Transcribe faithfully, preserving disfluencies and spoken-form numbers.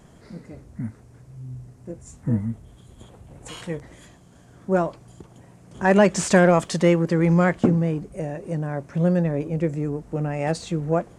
Okay. Mm. That's, that, mm-hmm. that's clear. Well, I'd like to start off today with a remark you made uh, in our preliminary interview when I asked you what